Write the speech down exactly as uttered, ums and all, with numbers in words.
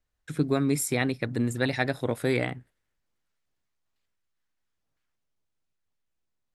شوف اجوان ميسي يعني كانت بالنسبه لي حاجه خرافيه يعني.